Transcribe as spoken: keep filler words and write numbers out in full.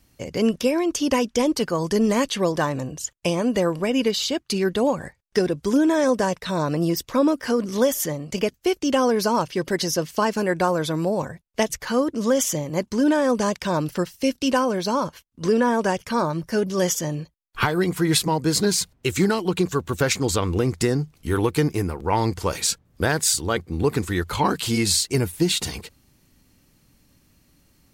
and guaranteed identical to natural diamonds. And they're ready to ship to your door. Go to Blue Nile dot com and use promo code LISTEN to get fifty dollars off your purchase of five hundred dollars or more. That's code LISTEN at Blue Nile dot com for fifty dollars off. Blue Nile dot com, code LISTEN. Hiring for your small business? If you're not looking for professionals on LinkedIn, you're looking in the wrong place. That's like looking for your car keys in a fish tank.